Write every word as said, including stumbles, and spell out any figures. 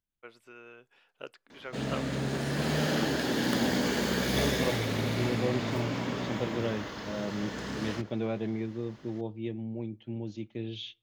Mas de. Já, te- já gostava. Eu adoro o som, sempre adorei. Ahm, mesmo quando eu era miúdo, eu ouvia muito músicas